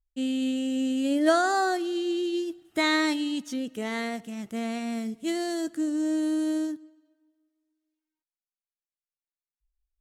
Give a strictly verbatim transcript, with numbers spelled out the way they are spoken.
広い大地かけてゆく